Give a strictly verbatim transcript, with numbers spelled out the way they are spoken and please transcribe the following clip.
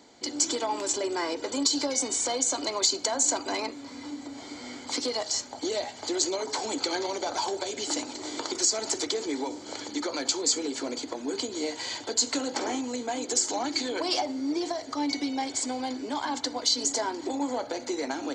To, to get on with Li Mei, but then she goes and says something or she does something and forget it. Yeah, there is no point going on about the whole baby thing. You've decided to forgive me. Well, you've got no choice really if you want to keep on working here, but you're going to blame Li Mei, dislike her. We are never going to be mates, Norman, not after what she's done. Well, we're right back there then, aren't we?